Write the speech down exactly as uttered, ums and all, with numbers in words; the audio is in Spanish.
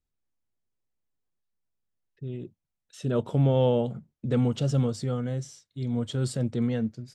Sí, sino como de muchas emociones y muchos sentimientos.